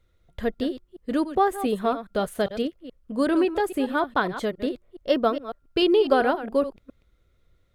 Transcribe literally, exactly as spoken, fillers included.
ଆଠଟି, ରୂପ ସିଂହ ଦଶଟି, ଗୁରୁମିତ ସିଂହ ପାଞ୍ଚଟି ଏବଂ ପିନିଗର ଗୋ